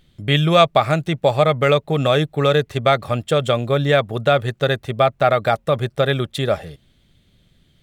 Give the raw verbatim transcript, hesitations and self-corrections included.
ବିଲୁଆ ପାହାନ୍ତି ପହର ବେଳକୁ ନଈ କୂଳରେ ଥିବା ଘଞ୍ଚ ଜଙ୍ଗଲିଆ ବୁଦା ଭିତରେ ଥିବା ତା'ର ଗାତ ଭିତରେ ଲୁଚିରହେ ।